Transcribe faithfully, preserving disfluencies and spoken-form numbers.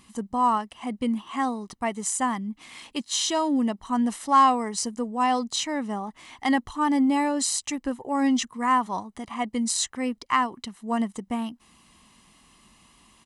the bog had been held by the sun. It shone upon the flowers of the wild chervil and upon a narrow strip of orange gravel that had been scraped out of one of the banks.